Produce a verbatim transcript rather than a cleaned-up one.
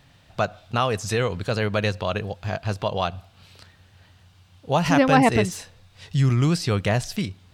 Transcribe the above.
but now it's zero because everybody has bought it has bought one. What happens, what happens is you lose your gas fee.